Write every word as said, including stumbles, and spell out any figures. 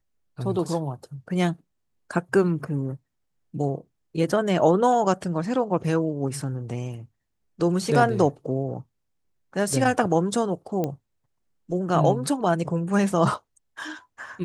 하는 저도 거죠. 그런 것 같아요. 그냥 가끔 그, 뭐, 예전에 언어 같은 걸 새로운 걸 배우고 있었는데, 너무 시간도 네네. 없고, 그냥 시간을 네. 딱 멈춰놓고, 뭔가 음, 엄청 많이 공부해서